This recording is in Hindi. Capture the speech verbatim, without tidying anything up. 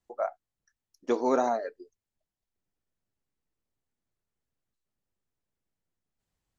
होगा जो हो रहा है अभी।